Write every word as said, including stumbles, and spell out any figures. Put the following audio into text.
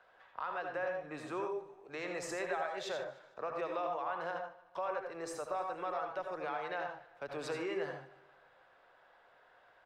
عمل ده للزوج، لأن السيدة عائشة رضي الله عنها قالت إن استطاعت المرأة أن تخرج عينها فتزينها